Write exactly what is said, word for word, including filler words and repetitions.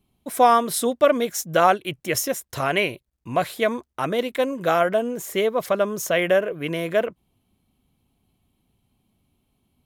Trufarm super mix दाल् इत्यस्य स्थाने, मह्यं अमेरिकन् गार्डन् सेवफलम् सैडर् विनेगर्